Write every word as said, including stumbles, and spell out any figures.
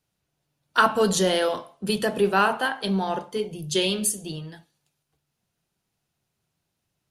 Apogeo: vita privata e morte di James Dean.